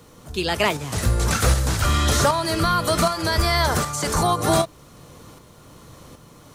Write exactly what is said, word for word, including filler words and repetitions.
Qui la gralla. J'en ai marre de bonnes manières, c'est trop pour...